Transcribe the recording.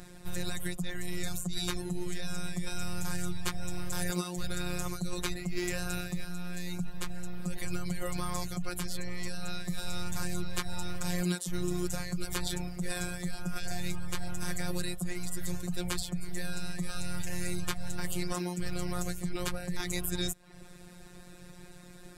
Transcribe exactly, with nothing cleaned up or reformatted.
Feel like Criterium, see you, yeah, yeah. I am, I am a winner, I'ma go get it, yeah, yeah. Look in the mirror, my own competition, yeah, yeah. I am, I am the truth, I am the vision, yeah, yeah. I got what it takes to complete the mission, yeah, yeah. Hey, I keep my momentum, I became no way. I get to this.